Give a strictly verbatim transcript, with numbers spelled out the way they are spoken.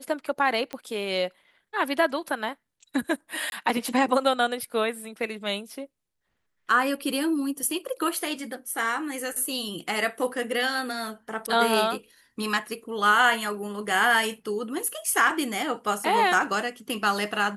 tempo que eu parei, porque. Ah, vida adulta, né? A gente vai abandonando as coisas, infelizmente. Ah, eu queria muito. Sempre gostei de dançar, mas assim, era pouca grana pra Aham. poder me matricular em algum lugar e tudo. Mas quem sabe, né? Eu posso É, voltar agora que tem balé pra